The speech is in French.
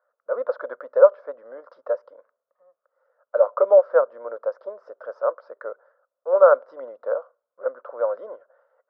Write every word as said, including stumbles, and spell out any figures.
Bah oui, parce que depuis tout à l'heure, tu fais du multitasking. Alors, comment faire du monotasking? C'est très simple, c'est que on a un petit minuteur, on va même le trouver en ligne,